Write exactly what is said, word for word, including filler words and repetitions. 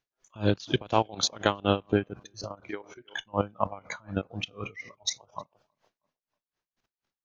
Als Überdauerungsorgane bildet dieser Geophyt-Knollen aber keine unterirdischen Ausläufer.